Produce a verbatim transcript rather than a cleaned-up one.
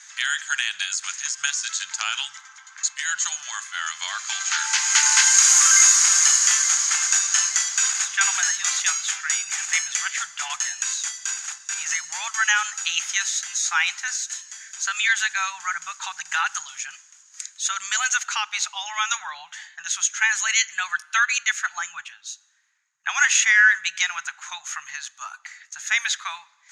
Eric Hernandez with his message entitled, Spiritual Warfare of Our Culture. This gentleman that you'll see on the screen, his name is Richard Dawkins. He's a world-renowned atheist and scientist. Some years ago, wrote a book called The God Delusion, sold millions of copies all around the world, and this was translated in over thirty different languages. Now, I want to share and begin with a quote from his book. It's a famous quote.